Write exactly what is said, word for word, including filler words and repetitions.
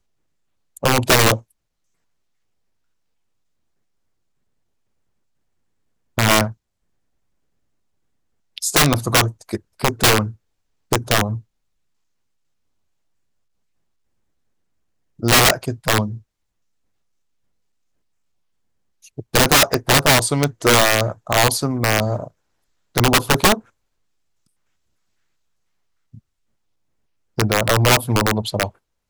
المجتمع. تمام. استنى، افتكرت ك- كيت تاون. كيت تاون. لا لا، كيت تاون. التلاتة التلاتة عاصمة آه، عواصم آه، جنوب أفريقيا. كده أنا أول مرة أعرف الموضوع ده بصراحة.